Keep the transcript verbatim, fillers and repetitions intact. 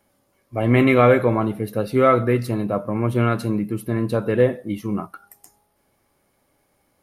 Baimenik gabeko manifestazioak deitzen eta promozionatzen dituztenentzat ere, isunak.